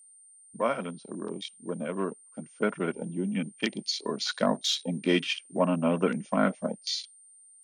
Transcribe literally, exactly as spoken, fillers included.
Violence arose whenever Confederate and Union pickets or scouts engaged one another in firefights.